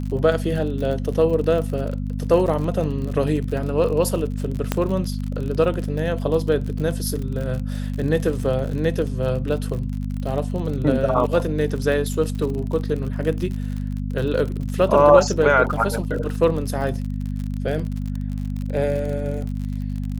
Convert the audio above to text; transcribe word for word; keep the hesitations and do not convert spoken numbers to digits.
وبقى فيها التطور ده، فالتطور عامة رهيب يعني. وصلت في البرفورمانس لدرجة ان هي خلاص بقت بتنافس النيتف النيتف بلاتفورم، تعرفهم اللغات النيتف زي سويفت وكوتلين والحاجات دي. الفلاتر دلوقتي بقت بتنافسهم في البرفورمانس عادي، فاهم؟ آه